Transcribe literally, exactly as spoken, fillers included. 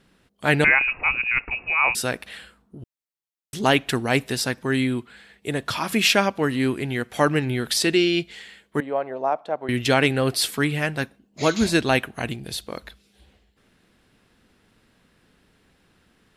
I know it's like like to write this. Like, were you in a coffee shop? Were you in your apartment in New York City? Were you on your laptop? Were you jotting notes freehand? Like, what was it like writing this book?